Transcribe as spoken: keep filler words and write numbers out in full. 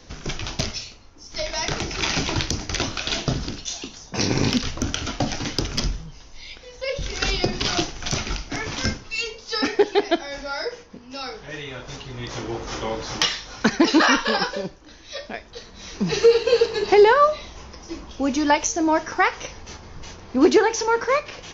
Stay back. He's like, Ergo. No. Eddie, I think you need to walk the dogs. Hello? Would you like some more crack? Would you like some more crack?